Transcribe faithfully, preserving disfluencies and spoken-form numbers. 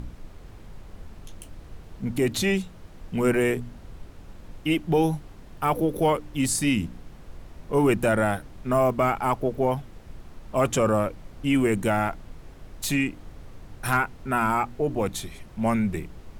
Nkechi nwere ikpo akwụkwọ isii o wetara n'ọba akwụkwọ. Ọ chọrọ iweghachi ha na ụbọchị Mọnde.